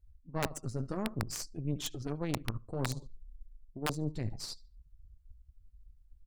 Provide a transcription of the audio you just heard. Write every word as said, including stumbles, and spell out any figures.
but the darkness which the vapor caused was intense.